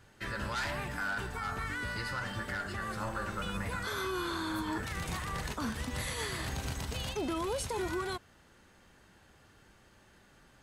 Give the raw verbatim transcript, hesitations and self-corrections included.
Then why? Uh, uh, just want to check out your always about the makeup. どうしたらほら